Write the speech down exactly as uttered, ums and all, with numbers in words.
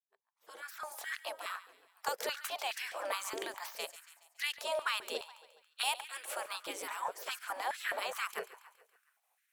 सरासनस्रा एबा गोख्रैथि दैथायहरनायजों लोगोसे ट्रेकिं बायदि एड-अनफोरनि गेजेराव सायख'नो हानाय जागोन।